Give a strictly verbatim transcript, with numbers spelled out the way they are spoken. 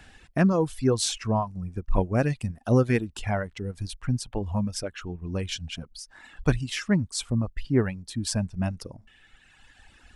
M O feels strongly the poetic and elevated character of his principal homosexual relationships, but he shrinks from appearing too sentimental.